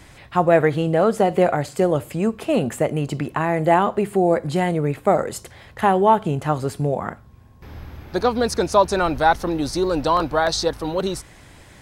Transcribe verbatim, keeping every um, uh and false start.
However, he knows that there are still a few kinks that need to be ironed out before January first. Kyle Joaquin tells us more. The government's consultant on V A T from New Zealand, Don Brashear, from what he's